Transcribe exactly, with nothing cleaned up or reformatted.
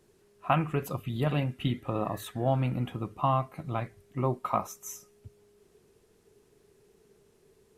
Hundreds of yelling people are swarming into the park like locusts.